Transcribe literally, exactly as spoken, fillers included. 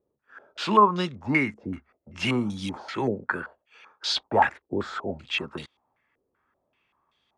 Словно дети, деньги в сумках спят у сумчатых.